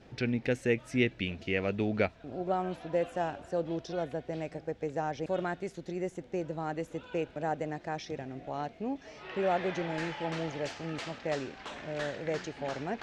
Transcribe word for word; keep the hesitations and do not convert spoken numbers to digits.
učenika sekcije Pinkijeva duga. Uglavnom su deca se odlučila za te nekakve pejzaže. Formati su trideset pet dvadeset pet, rade na kaširanom platnu, prilagođeno je njihovom uzrastu, nismo hteli veći format.